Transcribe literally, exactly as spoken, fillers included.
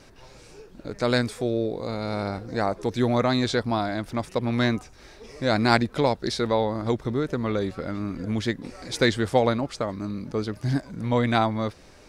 talentvol, uh, ja, tot Jong Oranje, zeg maar. En vanaf dat moment, ja, na die klap, is er wel een hoop gebeurd in mijn leven. En dan moest ik steeds weer vallen en opstaan. En dat is ook een mooie naam